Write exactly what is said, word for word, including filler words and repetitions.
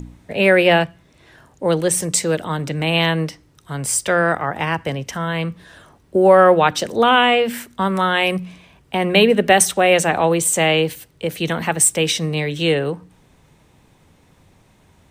area, or listen to it on demand on Stir, our app, anytime, or watch it live online. And maybe the best way, as I always say, if, if you don't have a station near you,